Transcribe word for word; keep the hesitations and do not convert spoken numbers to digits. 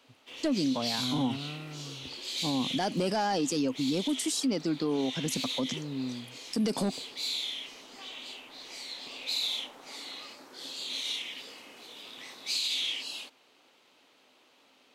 적인 거야. 어. 어, 나, 내가 이제 여기 예고 출신 애들도 가르쳐 봤거든. 음. 근데 거,